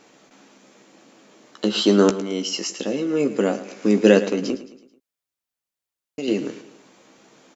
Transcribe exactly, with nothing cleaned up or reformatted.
Афина, у меня есть сестра и мой брат. Мой брат Вадим, Ирина.